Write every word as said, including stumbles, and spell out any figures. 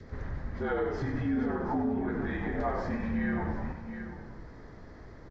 The C P Us are cool with the uh, C P U.